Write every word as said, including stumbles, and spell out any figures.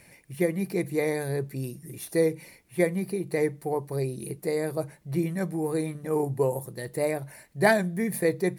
Jannick et Pierre et puis Gustet. Jannick était propriétaire d'une bourrine au bord de terre d'un buffet